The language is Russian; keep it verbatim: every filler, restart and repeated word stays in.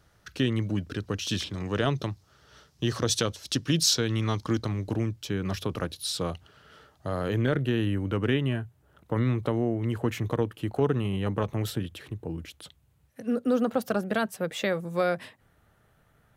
Кей не будет предпочтительным вариантом. Их растят в теплице, не на открытом грунте, на что тратится энергия и удобрения. Помимо того, у них очень короткие корни, и обратно высадить их не получится. Нужно просто разбираться вообще в